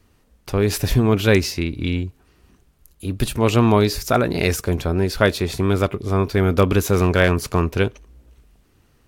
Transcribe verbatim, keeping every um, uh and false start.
to jesteśmy mądrzejsi i, i być może Mois wcale nie jest skończony. I słuchajcie, jeśli my zanotujemy dobry sezon grając z kontry,